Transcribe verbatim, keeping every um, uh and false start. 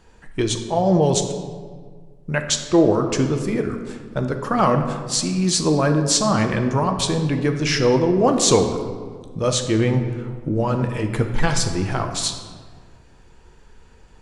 is almost next door to the theater, and the crowd sees the lighted sign and drops in to give the show the once-over, thus giving one a capacity house.